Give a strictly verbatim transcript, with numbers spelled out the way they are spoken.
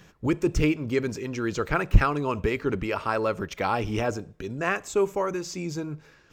with the Tate and Gibbons injuries, are kind of counting on Baker to be a high leverage guy. He hasn't been that so far this season.